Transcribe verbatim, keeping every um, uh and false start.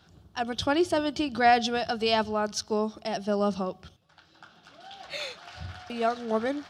I'm a twenty seventeen graduate of the Avalon School at Villa of Hope. A young woman